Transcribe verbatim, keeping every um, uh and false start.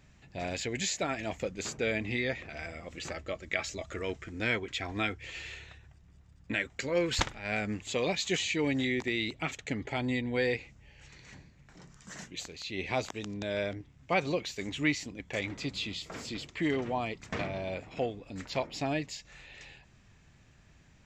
Uh, so we're just starting off at the stern here. Uh, obviously I've got the gas locker open there, which I'll now now close. Um, so that's just showing you the aft companionway. Obviously she has been, um, by the looks of things, recently painted. She's, she's pure white uh, hull and top sides.